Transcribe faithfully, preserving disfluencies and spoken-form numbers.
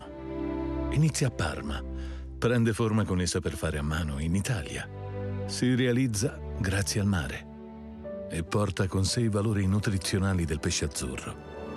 Inizia a Parma, prende forma con il saper fare a mano in Italia, si realizza grazie al mare e porta con sé i valori nutrizionali del pesce azzurro.